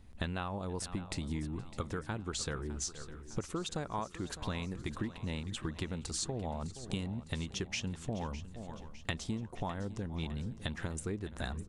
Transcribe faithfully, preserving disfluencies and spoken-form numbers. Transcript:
And now I will speak to you of their adversaries. But first I ought to explain that the Greek names were given to Solon in an Egyptian form. And he inquired their meaning and translated them,